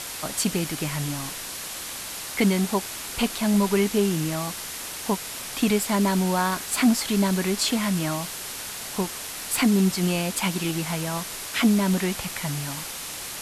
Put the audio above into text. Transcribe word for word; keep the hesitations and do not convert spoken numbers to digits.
집에 두게 하며 그는 혹 백향목을 베이며 혹 디르사 나무와 상수리 나무를 취하며 혹 산림 중에 자기를 위하여 한 나무를 택하며